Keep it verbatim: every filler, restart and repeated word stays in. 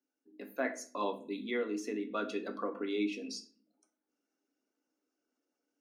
effects of the yearly city budget appropriations.